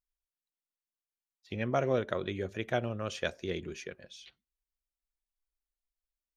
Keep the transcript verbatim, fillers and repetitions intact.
Sin embargo, el caudillo africano no se hacía ilusiones.